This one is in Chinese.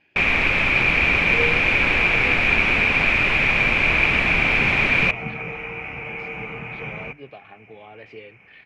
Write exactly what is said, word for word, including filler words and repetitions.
日本、韩国啊那些